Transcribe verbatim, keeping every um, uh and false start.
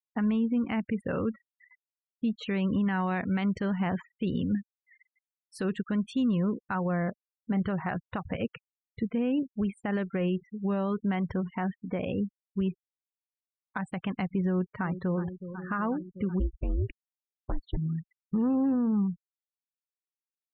amazing episode featuring in our mental health theme. So to continue our mental health topic, today we celebrate World Mental Health Day with our second episode titled, How Do We Think? Question mark. Mm.